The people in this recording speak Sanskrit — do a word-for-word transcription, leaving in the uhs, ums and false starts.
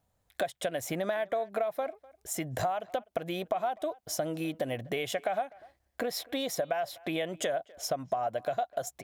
कश्चन सिनेमाटोग्राफर् सिद्धार्थप्रदीपः तु सङ्गीतनिर्देशकः, क्रिस्टी सेबास्टियन् च सम्पादकः अस्ति।